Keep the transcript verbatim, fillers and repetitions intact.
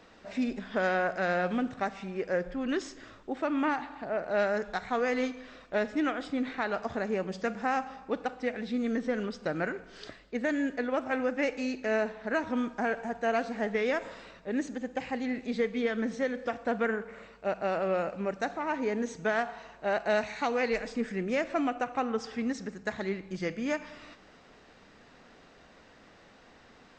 في منطقة في تونس، وفما حوالي اثنين وعشرين حالة أخرى هي مشتبهة، والتقطيع الجيني مازال مستمر. إذن الوضع الوبائي رغم التراجع هذايا نسبة التحاليل الإيجابية مازالت تعتبر مرتفعة، هي نسبة حوالي عشرين بالمئة. فما تقلص في نسبة التحاليل الإيجابية.